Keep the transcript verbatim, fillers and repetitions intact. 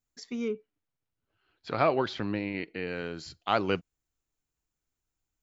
for you? So how it works for me is I live